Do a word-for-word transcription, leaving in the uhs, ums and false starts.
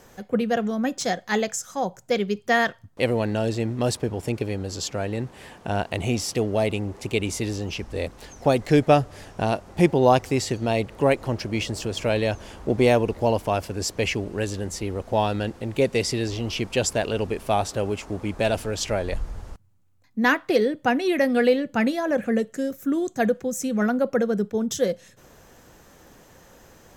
குடிவரவு அமைச்சர் Alex hack தெரிவித்தார். Everyone knows him. Most people think of him as Australian, uh, and he's still waiting to get his citizenship there. Quade Cooper, uh, people like this who've made great contributions to Australia will be able to qualify for the special residency requirement and get their citizenship just that little bit faster, which will be better for Australia. நாட்டில் பணியிடங்களில் பணியாளர்களுக்கு flu தடுப்பூசி வழங்கப்படுவது போன்று